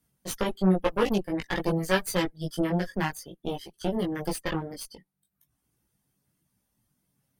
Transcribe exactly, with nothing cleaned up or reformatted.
стойкими поборниками Организации Объединенных Наций и эффективной многосторонности.